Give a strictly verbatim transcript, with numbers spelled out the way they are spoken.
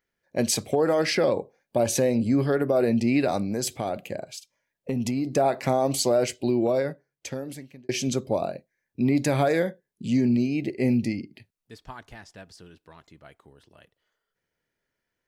And support our show by saying you heard about Indeed on this podcast. Indeed.com slash Blue Wire. Terms and conditions apply. Need to hire? You need Indeed. This podcast episode is brought to you by Coors Light.